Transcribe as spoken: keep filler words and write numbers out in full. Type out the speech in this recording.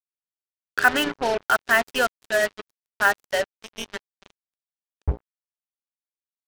Coming home, a party of children passed them, singing and dancing.